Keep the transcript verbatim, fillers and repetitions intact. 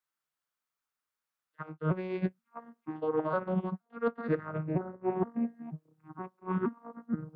장점이